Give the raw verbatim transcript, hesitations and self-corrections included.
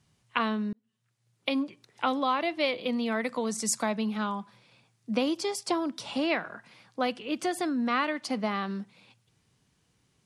Um, and a lot of it in the article was describing how they just don't care. Like, it doesn't matter to them